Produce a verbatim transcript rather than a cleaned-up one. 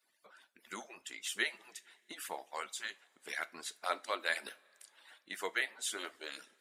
lunt i svinget i forhold til verdens andre lande. I forbindelse med